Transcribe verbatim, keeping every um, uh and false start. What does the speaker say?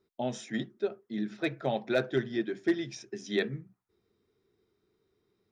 Ensuite, il fréquente l'atelier de Félix Ziem.